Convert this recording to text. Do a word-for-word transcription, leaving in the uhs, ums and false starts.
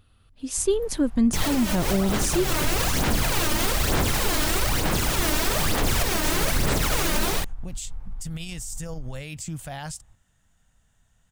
He seemed to have been telling her all the secrets. Which, to me, is still way too fast.